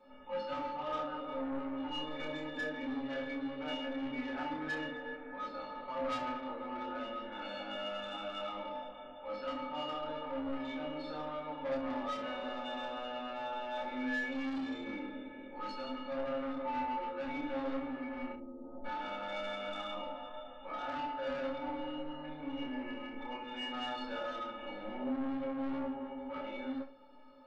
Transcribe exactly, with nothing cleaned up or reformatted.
وسخر لكم من جبلة البحر بأمره وسخر لكم الأنهار وسخر لكم الشمس والقمر دائبين وسخر لكم الليل والنهار وآتاكم من كل ما سألتموه